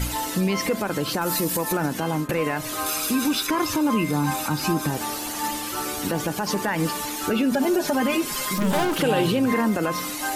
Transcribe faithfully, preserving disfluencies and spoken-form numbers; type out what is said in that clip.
més que per deixar el seu poble natal enrere i buscar-se la vida a ciutat. Des de fa set anys, l'Ajuntament de Sabadell vol que la gent gran de les